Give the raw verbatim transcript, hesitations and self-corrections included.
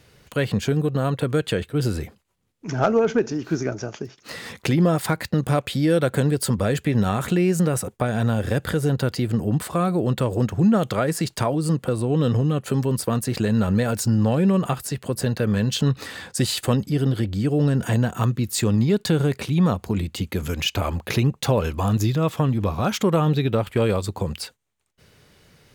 Sprechen. Schönen guten Abend, Herr Böttcher, ich grüße Sie. Hallo Herr Schmidt, ich grüße ganz herzlich. Klimafaktenpapier, da können wir zum Beispiel nachlesen, dass bei einer repräsentativen Umfrage unter rund hundertdreißigtausend Personen in hundertfünfundzwanzig Ländern mehr als neunundachtzig Prozent der Menschen sich von ihren Regierungen eine ambitioniertere Klimapolitik gewünscht haben. Klingt toll. Waren Sie davon überrascht oder haben Sie gedacht, ja, ja, so kommt's?